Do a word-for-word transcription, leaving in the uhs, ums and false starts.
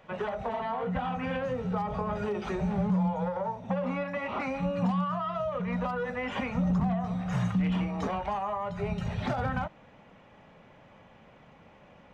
যত যাবে সকল সিংহ বহিনী সিংহ হৃদয় নিসিংহ নিসিংহ মাদিং শরণ